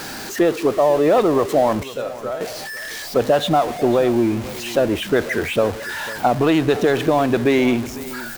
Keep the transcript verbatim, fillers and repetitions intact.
fits with all the other Reformed stuff, right? But that's not the way we study Scripture. So I believe that there's going to be